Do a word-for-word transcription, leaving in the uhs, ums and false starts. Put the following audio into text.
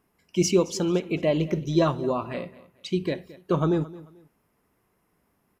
किसी ऑप्शन में इटैलिक दिया हुआ है, ठीक है, तो हमें